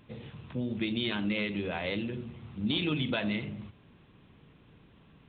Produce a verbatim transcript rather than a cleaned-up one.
pour venir en aide à elle, ni le Libanais,